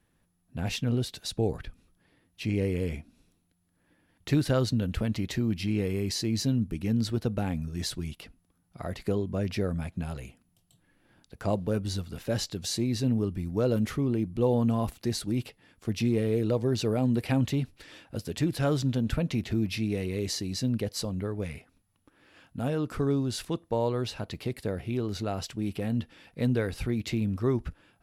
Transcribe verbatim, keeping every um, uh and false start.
Nationalist Sport, G A A. two thousand twenty-two G A A season begins with a bang this week. Article by Ger McNally. The cobwebs of the festive season will be well and truly blown off this week for G A A lovers around the county as the two thousand twenty-two G A A season gets underway. Niall Carew's footballers had to kick their heels last weekend in their three-team group